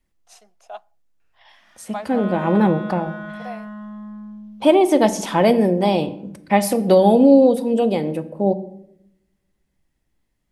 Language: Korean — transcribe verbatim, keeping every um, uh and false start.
진짜. 말, 색하는 거 아무나 못 가. 그래. 페레즈 같이 잘했는데 갈수록 너무 성적이 안 좋고